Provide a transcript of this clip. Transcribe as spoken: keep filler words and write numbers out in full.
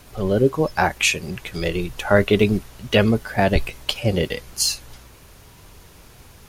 Political Action Committee targeting Democratic candidates.